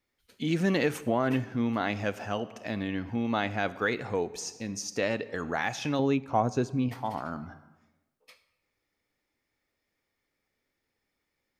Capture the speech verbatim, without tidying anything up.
Even if one whom I have helped and in whom I have great hopes instead irrationally causes me harm,